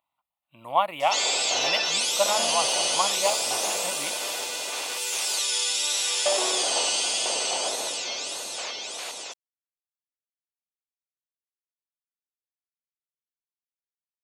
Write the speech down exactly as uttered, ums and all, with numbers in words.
ᱱᱚᱣᱟ ᱨᱮᱭᱟᱜ ᱢᱮᱱᱮᱫ ᱦᱩᱭᱩᱜ ᱠᱟᱱᱟ ᱱᱚᱣᱟ ᱥᱮᱨᱢᱟ ᱨᱮᱭᱟᱜ ᱢᱩᱪᱟᱹᱫ ᱫᱷᱟᱹᱵᱤᱡ